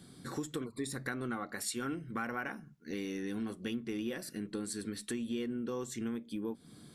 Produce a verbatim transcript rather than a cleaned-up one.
Justo me estoy sacando una vacación bárbara eh, de unos veinte días, entonces me estoy yendo, si no me equivoco.